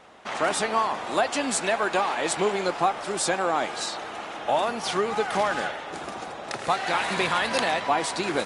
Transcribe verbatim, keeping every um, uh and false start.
Pressing on. Legends never dies, moving the puck through center ice. On through the corner. Puck gotten behind the net by Stevens.